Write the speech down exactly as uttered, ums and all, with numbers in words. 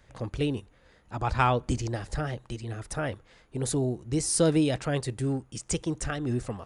complaining about how they didn't have time. They didn't have time. You know, so this survey you're trying to do is taking time away from our